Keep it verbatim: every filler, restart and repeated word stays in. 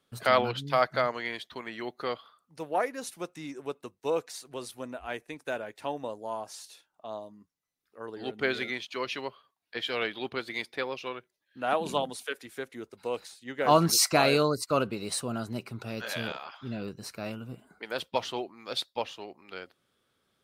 Carlos Takam against Tony Yoka. The widest with the with the books was when I think that Itoma lost um, earlier. Lopez against Joshua. Eh, sorry, Lopez against Taylor. Sorry. No, that was almost fifty-fifty with the books. You guys on scale, tired. It's got to be this one, hasn't it? Compared yeah. to you know the scale of it. I mean, this bus open. This bus open, dude.